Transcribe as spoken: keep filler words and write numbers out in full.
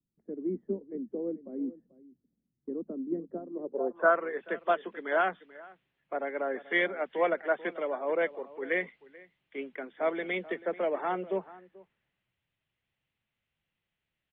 servicio en todo el país. Quiero también, Carlos, aprovechar este espacio que me das para agradecer a toda la clase trabajadora de Corpuelé, que incansablemente está trabajando